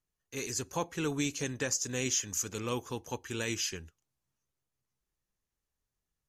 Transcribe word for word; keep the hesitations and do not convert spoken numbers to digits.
It is a popular weekend destination for the local population.